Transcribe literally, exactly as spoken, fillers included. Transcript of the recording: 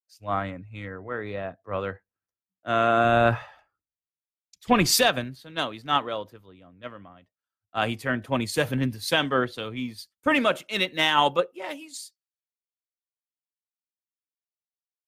lying here. Where are you at, brother? Uh, twenty-seven. So, no, he's not relatively young. Never mind. Uh, he turned twenty-seven in December, so he's pretty much in it now. But, yeah, he's